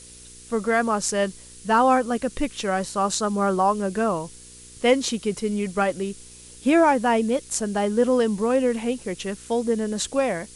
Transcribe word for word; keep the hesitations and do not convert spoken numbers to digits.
For Grandma said, "Thou art like a picture I saw somewhere long ago." Then she continued brightly, "Here are thy mitts and thy little embroidered handkerchief folded in a square.